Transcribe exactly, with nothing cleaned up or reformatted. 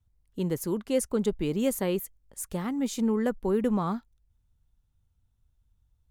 இந்த சூட்கேஸ் கொஞ்சம் பெரிய சைஸ். ஸ்கேன் மெஷின் உள்ள போயிடுமா?